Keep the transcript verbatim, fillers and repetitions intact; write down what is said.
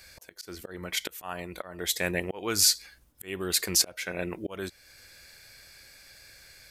Ethics has very much defined our understanding. What was Weber's conception, and what is